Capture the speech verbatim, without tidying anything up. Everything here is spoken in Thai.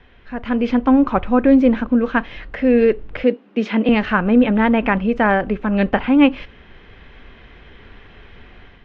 ค่ะทางดิฉันต้องขอโทษด้วยจริงๆนะคะคุณลูกค้าคือคือดิฉันเองอะค่ะไม่มีอำนาจในการที่จะรีฟันเงินแต่ถ้าไง